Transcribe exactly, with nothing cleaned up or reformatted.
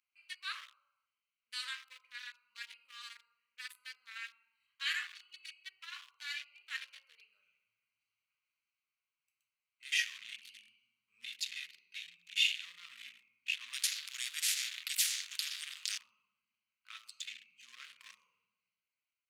দেখতে পাও দালান কোঠা, বাড়িঘর, রাস্তাঘাট আরো কি কি দেখতে পাও তার একটি তালিকা তৈরি করো। এসো লিখি নিচের তিনটি শিরোনামে সামাজিক পরিবেশের কিছু উদাহরণ দাও। কাজটি জোড়ায় করো।